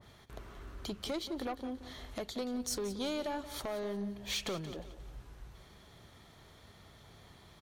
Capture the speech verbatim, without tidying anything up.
Die Kirchenglocken erklingen zu jeder vollen Stunde.